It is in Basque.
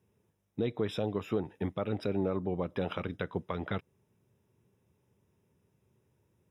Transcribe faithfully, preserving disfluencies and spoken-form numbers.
Nahikoa izango zuen enparrantzaren albo batean jarritako pankarta.